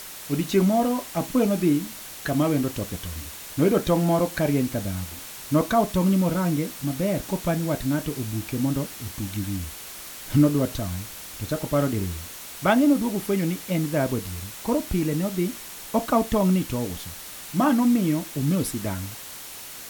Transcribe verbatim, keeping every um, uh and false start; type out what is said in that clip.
Odiochieng' moro Apuoyo nodhi kama wendo toke tong'. Noyudo tong' moro karieny ka dhahabu. Nokawo tong'ni morange maber kopani wat ng'ato obuke mondo otugi wiye. Nodwa tawe to chako paro diriyo. Bang'e noduogo fwenyo ni en dhahabu adieri. Koro pile ne odhi okawo tong'ni to ouso. Ma nomiyo omewo sidang'.